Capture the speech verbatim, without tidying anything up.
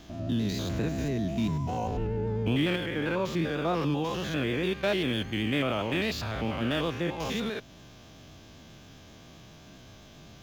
Liste del Bimbo. Un día que debemos interrogar los nubosos en la Ibérica y en el Pirineo aragonés, acompañados de posible